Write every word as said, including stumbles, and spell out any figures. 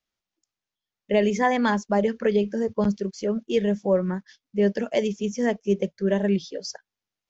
Realiza además varios proyectos de construcción y reforma de otros edificios de arquitectura religiosa.